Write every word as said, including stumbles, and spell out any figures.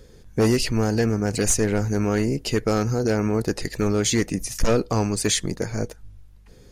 و یک معلم مدرسه راهنمایی که به آنها در مورد تکنولوژی دیجیتال آموزش می‌دهد.